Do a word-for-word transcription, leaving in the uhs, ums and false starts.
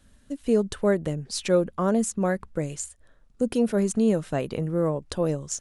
The field toward them strode honest Mark Brace, looking for his neophyte in rural toils.